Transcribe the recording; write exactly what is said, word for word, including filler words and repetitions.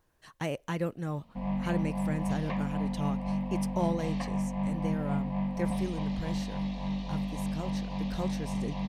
I, I don't know how to make friends. I don't know how to talk. It's all ages, and they're um, they're feeling the pressure of this culture. The culture is